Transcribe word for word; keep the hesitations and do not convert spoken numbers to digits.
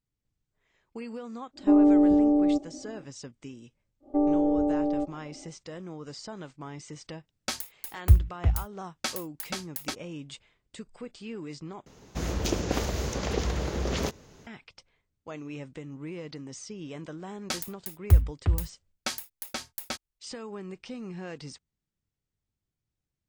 We will not, however, relinquish the service of thee, nor that of my sister, nor the son of my sister. And by Allah, O King of the age, to quit you is not act, when we have been reared in the sea, and the land is not agreeable to us. So when the king heard his